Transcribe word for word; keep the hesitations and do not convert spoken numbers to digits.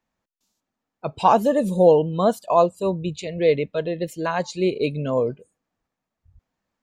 A positive whole must also be generated, but it is largely ignored.